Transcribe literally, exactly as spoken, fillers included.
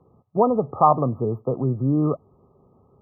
One of the problems is that we view